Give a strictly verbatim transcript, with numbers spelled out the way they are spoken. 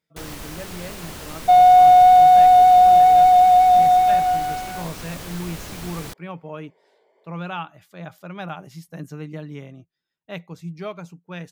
degli alieni, un'altra persona è esperto in queste cose e lui è sicuro che prima o poi troverà e affermerà l'esistenza degli alieni. Ecco, si gioca su questo.